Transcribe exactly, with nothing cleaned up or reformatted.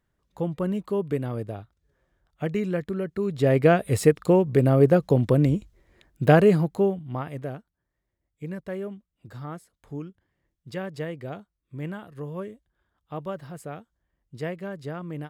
Company ᱠᱚ ᱵᱮᱱᱟᱣ ᱮᱫᱟ ᱾ ᱟᱹᱰᱤ ᱞᱟᱹᱴᱩ ᱞᱟᱹᱴᱩ ᱡᱟᱭᱜᱟ ᱮᱥᱮᱫ ᱠᱚ ᱵᱮᱱᱟᱣ ᱮᱫᱟ ᱠᱳᱢᱯᱟᱱᱤ ᱾ ᱫᱟᱨᱮ ᱦᱚᱸᱠᱚ ᱢᱟᱜ ᱮᱫᱟ ᱾ ᱤᱱᱟᱹ ᱛᱟᱭᱚᱢ ᱜᱷᱟᱥ ᱯᱷᱩᱞ ᱡᱟ ᱡᱟᱭᱜᱟ ᱢᱮᱱᱟᱜ ᱨᱚᱦᱚᱭ ᱟᱵᱟᱫ ᱦᱟᱥᱟ ᱡᱟᱭᱜᱟ ᱡᱟ ᱢᱮᱱᱟᱜ